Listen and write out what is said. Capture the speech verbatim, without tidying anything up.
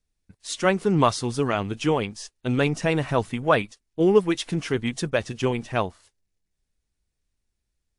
strengthen muscles around the joints, and maintain a healthy weight, all of which contribute to better joint health.